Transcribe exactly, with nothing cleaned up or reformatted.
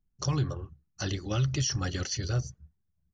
Coleman, al igual que su mayor ciudad.